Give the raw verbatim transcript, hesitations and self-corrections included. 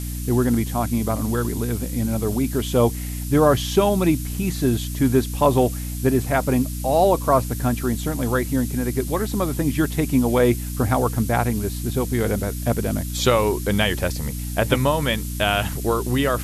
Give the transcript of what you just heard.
that we're going to be talking about on Where We Live in another week or so. There are so many pieces to this puzzle that is happening all across the country, and certainly right here in Connecticut. What are some of the things you're taking away from how we're combating this this opioid ep- epidemic? So, and now you're testing me. At the moment, uh, we're, we are